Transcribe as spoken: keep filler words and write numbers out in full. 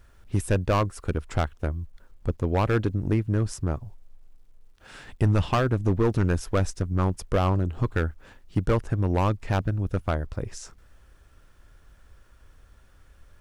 He said dogs could have tracked them, but the water didn't leave no smell. In the heart of the wilderness west of Mounts Brown and Hooker, he built him a log cabin with a fireplace.